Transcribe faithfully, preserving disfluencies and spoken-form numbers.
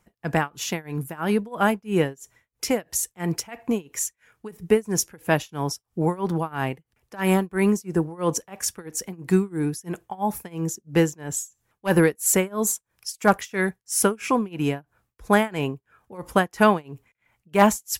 about sharing valuable ideas, tips, and techniques with business professionals worldwide. Diane brings you the world's experts and gurus in all things business, whether it's sales, structure, social media, planning, or plateauing. Guests